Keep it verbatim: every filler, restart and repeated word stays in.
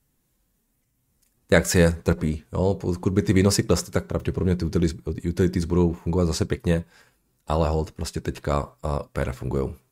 ty akcie trpí. Jo? Pokud by ty výnosy klesly, tak pravděpodobně ty utilities budou fungovat zase pěkně, ale hold prostě teďka úplně nefungujou.